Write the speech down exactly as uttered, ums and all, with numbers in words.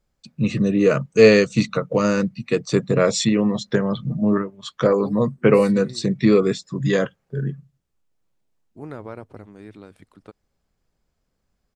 ingeniería eh, física cuántica, etcétera, así unos temas muy rebuscados, ¿no? Pero en el Sí, sentido de estudiar, te digo. una vara para medir la dificultad.